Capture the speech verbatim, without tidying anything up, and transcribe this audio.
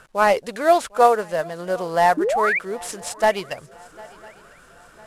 Why, the girls go to them in little laboratory groups and study them.